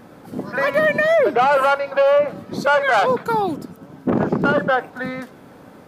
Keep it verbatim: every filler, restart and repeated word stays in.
Please, I don't know. The guy running there, stay back. All cold. Stay back, please.